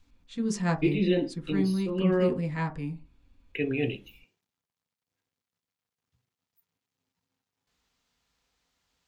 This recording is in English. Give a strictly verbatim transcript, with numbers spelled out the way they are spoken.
She was happy, it is an supremely, completely happy. Community.